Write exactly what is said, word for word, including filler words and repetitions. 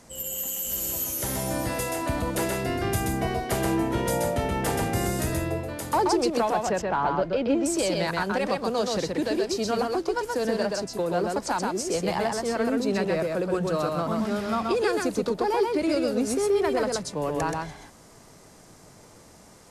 Oggi mi trovo a Certaldo ed insieme andremo a conoscere più da vicino la coltivazione della cipolla. Lo facciamo insieme alla signora Luigina De Ercole. Buongiorno. Buongiorno. Innanzitutto, qual è il periodo di semina della cipolla?